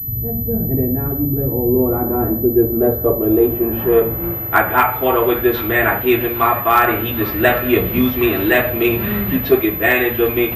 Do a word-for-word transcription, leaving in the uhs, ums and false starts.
That's good. And then now you blame, oh Lord, I got into this messed up relationship. I got caught up with this man. I gave him my body. He just left. He abused me and left me. He took advantage of me.